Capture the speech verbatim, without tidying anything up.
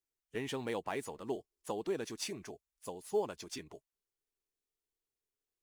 人生没有白走的路，走对了就庆祝，走错了就进步。